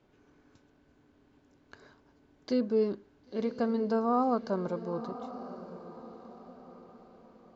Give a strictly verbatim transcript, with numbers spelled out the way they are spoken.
ты бы рекомендовала там работать